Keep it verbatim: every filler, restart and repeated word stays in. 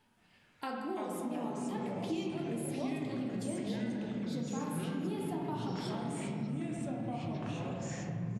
A głos miał tak piękny, słodki i wdzięczny, że pas nie zawahał się.